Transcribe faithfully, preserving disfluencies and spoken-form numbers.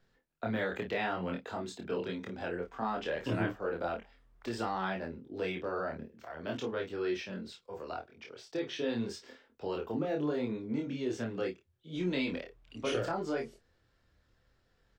America down when it comes to building competitive projects. Mm-hmm. And I've heard about design and labor and environmental regulations, overlapping jurisdictions, political meddling, NIMBYism, like you name it. But sure. It sounds like